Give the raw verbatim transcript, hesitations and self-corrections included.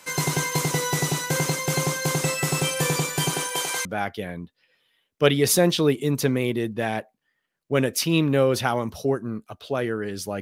back end. But he essentially intimated that when a team knows how important a player is, like